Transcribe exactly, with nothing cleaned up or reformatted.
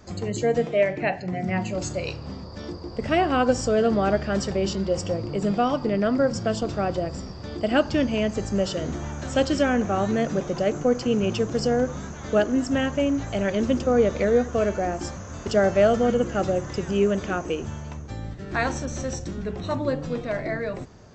to ensure that they are kept in their natural state. The Cuyahoga Soil and Water Conservation District is involved in a number of special projects that help to enhance its mission, such as our involvement with the Dike fourteen Nature Preserve, wetlands mapping, and our inventory of aerial photographs, which are available to the public to view and copy. I also assist the public with our aerial